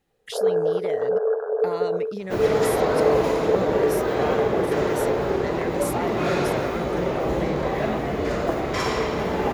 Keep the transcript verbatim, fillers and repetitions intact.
actually needed. Um, you know, those clothes uh, for this, and there was